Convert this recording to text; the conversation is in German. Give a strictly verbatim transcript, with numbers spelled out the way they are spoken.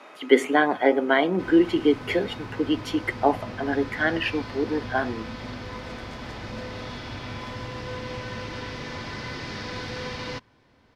die bislang allgemeingültige Kirchenpolitik auf amerikanischem Boden an.